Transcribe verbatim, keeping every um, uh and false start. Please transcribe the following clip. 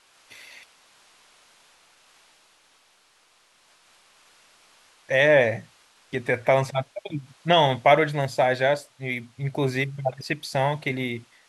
É, que tá tá lançando. Não, parou de lançar já, e, inclusive, uma decepção que ele